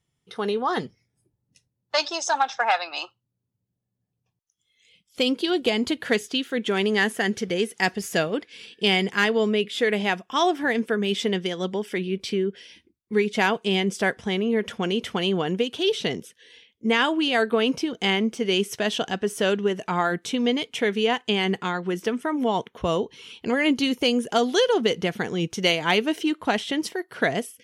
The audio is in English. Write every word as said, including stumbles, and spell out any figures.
twenty-one. Thank you so much for having me. Thank you again to Christy for joining us on today's episode, and I will make sure to have all of her information available for you to reach out and start planning your twenty twenty-one vacations. Now we are going to end today's special episode with our two-minute trivia and our Wisdom from Walt quote, and we're going to do things a little bit differently today. I have a few questions for Chris,